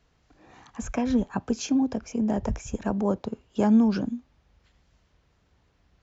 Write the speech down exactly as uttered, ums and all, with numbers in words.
А скажи, а почему так всегда такси работаю? Я нужен.